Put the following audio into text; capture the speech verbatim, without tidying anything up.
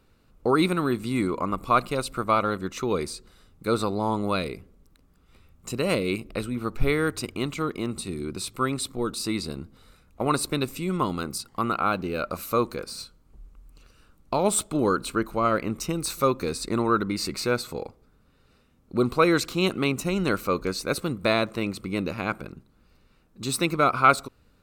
or even a review on the podcast provider of your choice goes a long way. Today, as we prepare to enter into the spring sports season, I want to spend a few moments on the idea of focus. All sports require intense focus in order to be successful. When players can't maintain their focus, that's when bad things begin to happen. Just think about high school.